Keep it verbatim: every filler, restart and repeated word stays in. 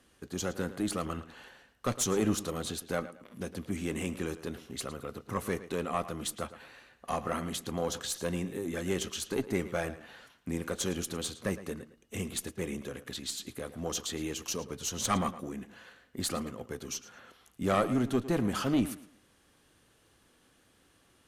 Että jos ajatellaan, että islam katsoo edustavansa sitä näiden pyhien henkilöiden, islamilaisten profeettojen Aatamista, Abrahamista, Mooseksesta ja, niin, ja Jeesuksesta eteenpäin, niin katsoo edustavansa näiden henkistä perintöä, eli siis ikään kuin Mooseksen ja Jeesuksen opetus on sama kuin islamin opetus. Ja juuri tuo termi hanif